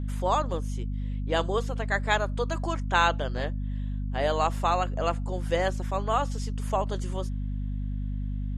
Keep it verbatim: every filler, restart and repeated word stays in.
performance e a moça tá com a cara toda cortada, né? Aí ela fala, ela conversa, fala, nossa, eu sinto falta de você.